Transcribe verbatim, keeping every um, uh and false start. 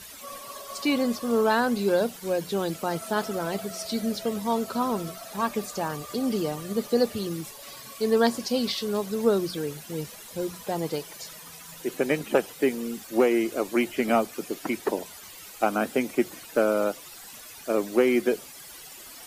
Students from around Europe were joined by satellite with students from Hong Kong, Pakistan, India and the Philippines in the recitation of the Rosary with Pope Benedict. It's an interesting way of reaching out to the people, and I think it's uh, a way that